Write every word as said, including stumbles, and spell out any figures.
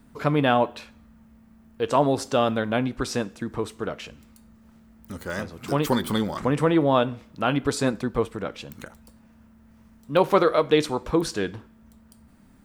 coming out. It's almost done. They're ninety percent through post-production. Okay. So twenty twenty-one. twenty twenty-one, ninety percent through post-production. Okay. No further updates were posted